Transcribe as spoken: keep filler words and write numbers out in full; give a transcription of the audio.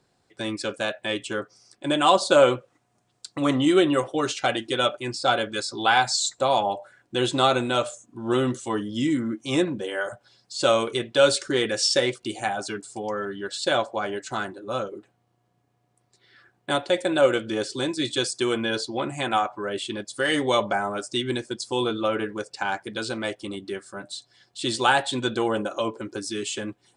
things of that nature. And then also, when you and your horse try to get up inside of this last stall, there's not enough room for you in there, so it does create a safety hazard for yourself while you're trying to load. Now take a note of this. Lindsay's just doing this one-hand operation. It's very well balanced. Even if it's fully loaded with tack, it doesn't make any difference. She's latching the door in the open position,